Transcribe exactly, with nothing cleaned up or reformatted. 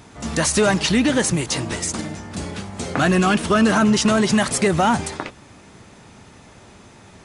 dass du ein klügeres Mädchen bist. Meine neuen Freunde haben dich neulich nachts gewarnt.